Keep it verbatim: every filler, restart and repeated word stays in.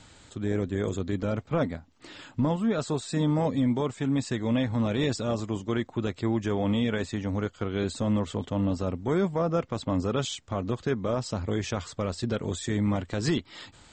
студияи радиои озодӣ дар Прага. мавзӯи асосии мо ин бор филми сегонаи ҳунарӣ аст аз рӯзгори кӯдакиву ҷавонии раиси ҷумҳури Қирғизистон Нурсултон Назарбоев ва дар пасманзараш пардохте ба саҳрои шахспарастӣ дар Осиёи Марказӣ.